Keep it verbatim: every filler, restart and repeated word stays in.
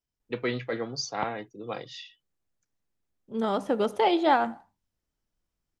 Depois a gente pode almoçar e tudo mais. Nossa, eu gostei já.